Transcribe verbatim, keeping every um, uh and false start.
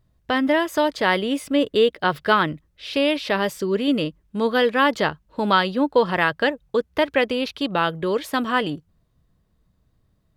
पंद्रह सौ चालीस में एक अफ़गान, शेर शाह सूरी ने मुग़ल राजा, हुमायूँ को हराकर उत्तर प्रदेश की बागडोर संभाली।